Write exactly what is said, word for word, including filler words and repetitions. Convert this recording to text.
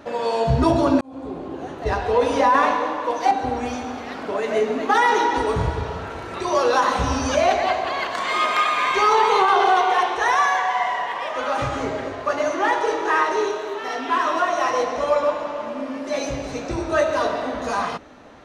nuku nuku ya ko ia ko e pui ko e le mai tu tu la hie tu ho kata to ko ne uraki tari na mawa ya le polo de si tu ko e ka kuka